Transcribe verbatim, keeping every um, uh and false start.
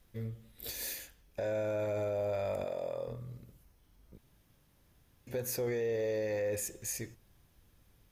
Mhm. Eh, penso che sì, sì.